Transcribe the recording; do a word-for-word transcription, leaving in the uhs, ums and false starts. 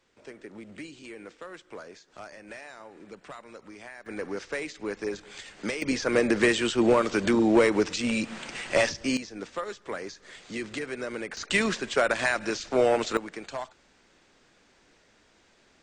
I think that we'd be here in the first place, uh, and now the problem that we have and that we're faced with is maybe some individuals who wanted to do away with G S Es in the first place, you've given them an excuse to try to have this forum so that we can talk